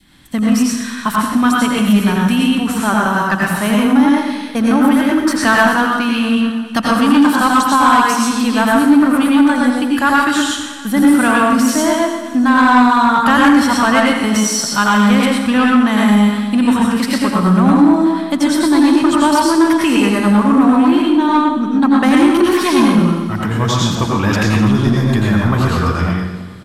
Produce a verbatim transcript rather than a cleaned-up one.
Εμείς αυτοί που είμαστε δυνατοί, που θα τα καταφέρουμε, ενώ βλέπουμε ξεκάθαρα ότι τα προβλήματα αυτά, όπως τα εξηγεί η Δάφνη, είναι προβλήματα γιατί κάποιος δεν φρόντισε να κάνει τις απαραίτητες αλλαγές που πλέον είναι υποχρεωτικές και από τον νόμο, έτσι ώστε να γίνει προσβάσιμο ένα κτίριο για να μπορούν όλοι να, να μπαίνουν και να βγαίνουν. Ακριβώς είναι αυτό που λες και νομίζω ότι είναι και ακόμα χειρότερα.